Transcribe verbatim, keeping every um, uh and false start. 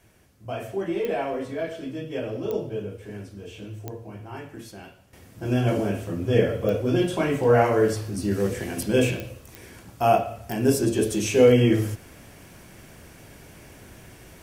By forty-eight hours, you actually did get a little bit of transmission, four point nine percent, and then it went from there. But within twenty-four hours, zero transmission. Uh, and this is just to show you